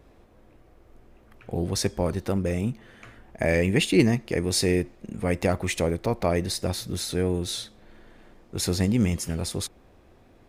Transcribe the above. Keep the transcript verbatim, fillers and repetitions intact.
Ou você pode também é, investir, né? Que aí você vai ter a custódia total aí dos, das, dos, seus, dos seus rendimentos, né? Das suas...